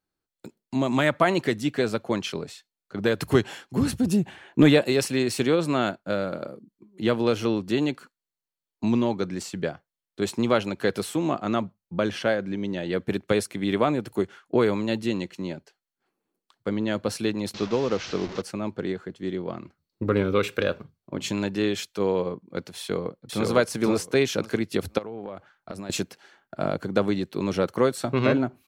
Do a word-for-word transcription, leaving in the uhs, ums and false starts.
м- моя паника дикая закончилась. Когда я такой, господи... Ну, я, если серьезно, э, я вложил денег много для себя. То есть, неважно, какая-то сумма, она большая для меня. Я перед поездкой в Ереван, я такой, ой, у меня денег нет. Поменяю последние сто долларов, чтобы к пацанам приехать в Ереван. Блин, это очень приятно. Очень надеюсь, что это все... Это все. Называется Villa Stage, открытие второго, а значит, когда выйдет, он уже откроется, угу. правильно?